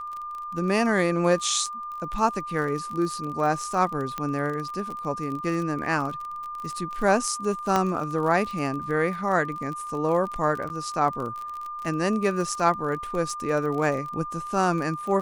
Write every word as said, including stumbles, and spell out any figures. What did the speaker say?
The manner in which apothecaries loosen glass stoppers when there is difficulty in getting them out is to press the thumb of the right hand very hard against the lower part of the stopper, and then give the stopper a twist the other way with the thumb and forefinger.